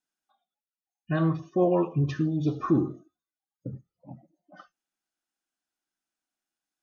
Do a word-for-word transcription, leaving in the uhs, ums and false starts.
and fall into the pool.